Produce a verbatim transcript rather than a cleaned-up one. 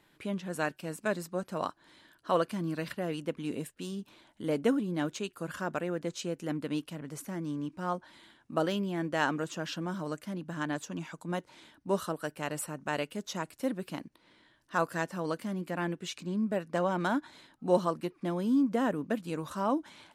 پێنج هەزار کەس بەرز بۆتەوە. هەوڵەکانی ڕێکخراوی دبلیو ئێف پی لە دەوری ناوچەی کۆرخا بەڕێوە دەچێت لەم دەمەی کاربەدەستانی نیپال بەڵێنیاندا ئەمڕۆ چوارشەممە هەوڵەکانی بەهاناچوونی حکوومەت بۆ خەڵقە کارە ساتبارەکە چاکتر بکەن. هاوکات هەوڵەکانی گەڕان و پشکنین بەردەوامە بۆ هەڵگرتنەوەی دار و بەردی ڕووخاو